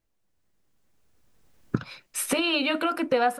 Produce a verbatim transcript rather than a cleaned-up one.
Sí, yo creo que te vas